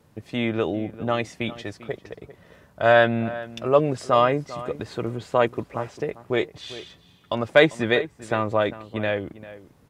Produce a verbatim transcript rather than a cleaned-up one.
a few little nice features quickly. Um, along the sides, you've got this sort of recycled plastic, which on the face of it sounds like, you know,